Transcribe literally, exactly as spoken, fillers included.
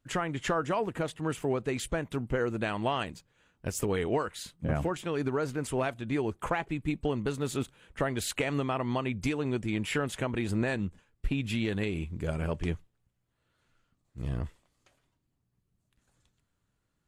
trying to charge all the customers for what they spent to repair the down lines. That's the way it works. Yeah. Unfortunately, the residents will have to deal with crappy people and businesses trying to scam them out of money, dealing with the insurance companies, and then P G and E. God help you. Yeah.